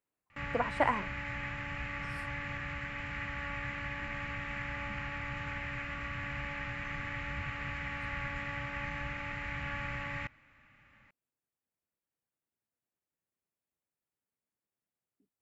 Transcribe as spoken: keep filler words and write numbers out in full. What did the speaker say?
كنت بعشقها.